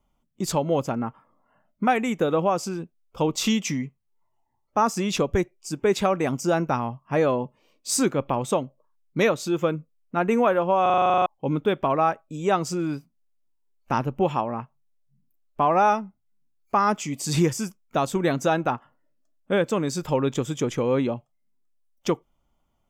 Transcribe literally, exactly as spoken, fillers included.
一筹莫展啊。麦利德的话是投七局八十一球被只被敲两支安打哦，还有四个保送，没有失分。那另外的话，我们对宝拉一样是打得不好啦。宝拉八局只也是打出两支安打，而且重点是投了九十九球而已哦，就